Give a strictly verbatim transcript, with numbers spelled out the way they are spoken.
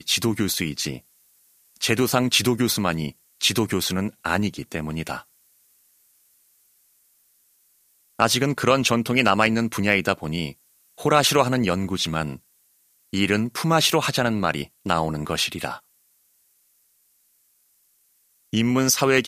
지도교수이지 제도상 지도교수만이 지도교수는 아니기 때문이다. 아직은 그런 전통이 남아있는 분야이다 보니 호라시로 하는 연구지만 일은 품앗이로 하자는 말이 나오는 것이리라. 인문사회